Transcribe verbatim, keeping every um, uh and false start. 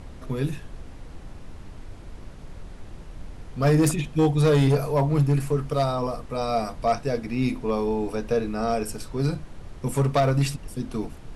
com ele. Mas desses poucos aí, alguns deles foram para para parte agrícola ou veterinária, essas coisas? Ou foram para a distância, feito tu?